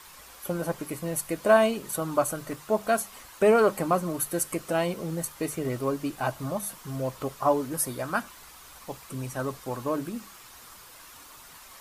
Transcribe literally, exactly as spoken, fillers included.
son las aplicaciones que trae, son bastante pocas, pero lo que más me gustó es que trae una especie de Dolby Atmos, Moto Audio se llama, optimizado por Dolby.